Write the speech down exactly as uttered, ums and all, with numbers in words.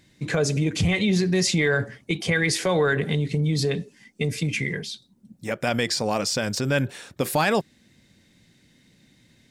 because if you can't use it this year, it carries forward and you can use it in future years. Yep, that makes a lot of sense. And then the final